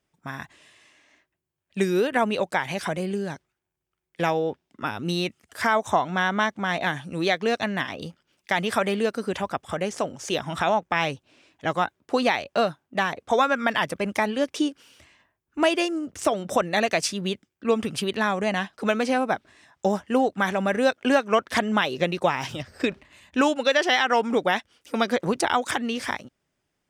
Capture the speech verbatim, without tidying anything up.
มาหรือเรามีโอกาสให้เขาได้เลือกเรามีข้าวของมามากมายอ่ะหนูอยากเลือกอันไหนการที่เขาได้เลือกก็คือเท่ากับเขาได้ส่งเสียงของเขาออกไปแล้วก็ผู้ใหญ่เออได้เพราะว่ามันมันอาจจะเป็นการเลือกที่ไม่ได้ส่งผลอะไรกับชีวิตรวมถึงชีวิตเราด้วยนะคือมันไม่ใช่ว่าแบบโอ้ลูกมาเรามาเลือกเลือกรถคันใหม่กันดีกว่าเนี่ยคือลูกมันก็จะใช้อารมณ์ถูกไหมคือมันจะเอาคันนี้ขาย